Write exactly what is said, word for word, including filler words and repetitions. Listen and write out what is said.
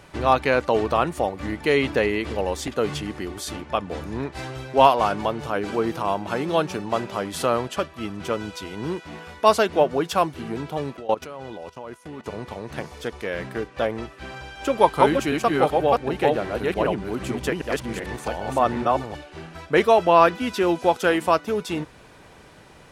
亞嘅導彈防禦基地，俄羅斯對此表示不滿。烏克蘭問題會談喺安全問題上出現進展。巴西國會參議院通過將羅塞夫總統停職嘅決定。中國拒絕德國國會嘅人權委員會主席一名訪問。美國話依照國際法挑戰